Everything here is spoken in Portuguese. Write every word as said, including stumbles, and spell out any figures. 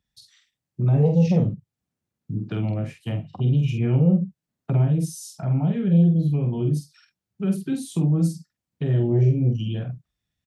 na religião. Então, eu acho que a religião traz a maioria dos valores das pessoas é, hoje em dia.